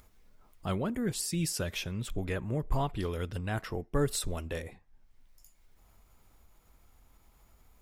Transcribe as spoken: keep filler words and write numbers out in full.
I wonder if C-sections will get more popular than natural births one day.